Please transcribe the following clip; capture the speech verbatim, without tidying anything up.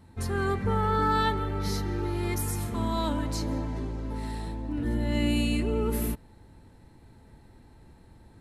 To banish misfortune, may you